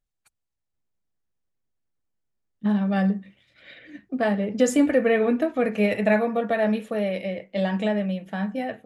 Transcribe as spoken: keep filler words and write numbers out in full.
Ah, vale. Vale, yo siempre pregunto porque Dragon Ball para mí fue, eh, el ancla de mi infancia.